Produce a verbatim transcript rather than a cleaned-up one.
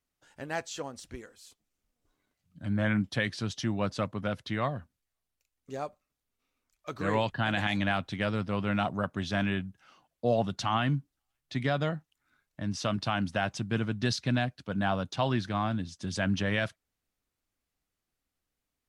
and that's Shawn Spears. And then it takes us to what's up with F T R. Yep. Agreed. They're all kind of hanging out together, though they're not represented all the time together. And sometimes that's a bit of a disconnect. But now that Tully's gone, is does M J F